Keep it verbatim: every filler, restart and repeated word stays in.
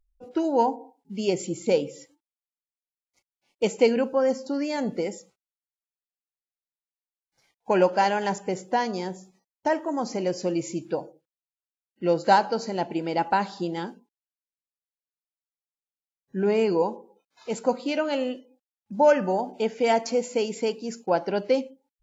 obtuvo dieciséis. Este grupo de estudiantes colocaron las pestañas tal como se les solicitó. Los datos en la primera página. Luego, escogieron el Volvo F H seis X cuatro T